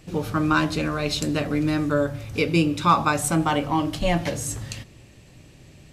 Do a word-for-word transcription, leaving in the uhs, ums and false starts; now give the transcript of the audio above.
People from my generation that remember it being taught by somebody on campus